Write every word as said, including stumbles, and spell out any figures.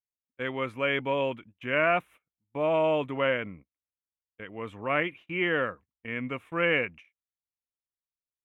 It was labeled Jeff Baldwin. It was right here in the fridge.